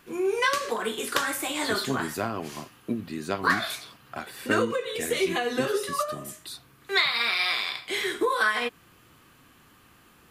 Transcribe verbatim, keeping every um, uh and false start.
Nobody is gonna say hello Ce sont to des arbres ou des arbustes à feuilles cagées persistantes. Why?